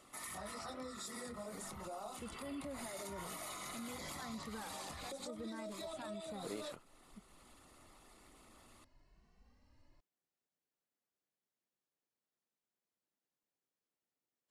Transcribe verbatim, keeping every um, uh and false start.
많이 참여해 주시길 바라겠습니다. She turned her head a little and made time to rush. This was the night of the sunset.